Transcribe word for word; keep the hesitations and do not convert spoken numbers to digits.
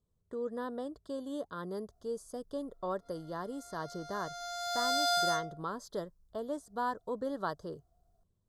Tournament के लिए आनंद के सेकंड और तैयारी साझेदार Spanish grand master Elizbar Ubilava थे।